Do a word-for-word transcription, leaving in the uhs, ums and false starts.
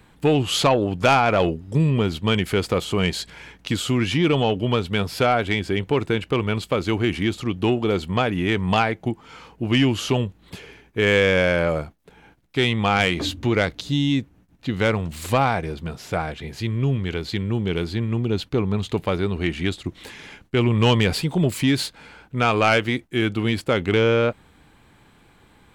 Vou saudar algumas manifestações que surgiram, algumas mensagens. É importante pelo menos fazer o registro. Douglas, Marie, Maico, Wilson, é... quem mais por aqui? Tiveram várias mensagens, inúmeras, inúmeras, inúmeras. Pelo menos estou fazendo o registro pelo nome, assim como fiz na live do Instagram